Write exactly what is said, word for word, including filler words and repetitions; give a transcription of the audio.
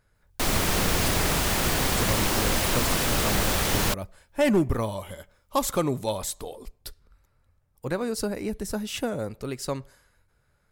Hej nu bra här. Han ska nog vara stolt. Och det var ju så här, jätte så här skönt och liksom